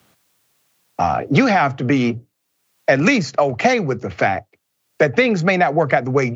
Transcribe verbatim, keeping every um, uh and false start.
Uh, you have to be at least okay with the fact that things may not work out the way